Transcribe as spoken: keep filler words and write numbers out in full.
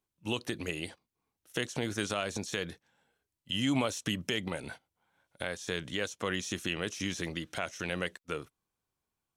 looked at me, fixed me with his eyes, and said, "You must be Bigman." I said, "Yes, Boris Yefimовich," using the patronymic, the